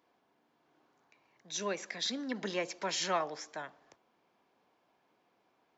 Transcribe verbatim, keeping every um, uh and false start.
джой скажи мне блядь пожалуйста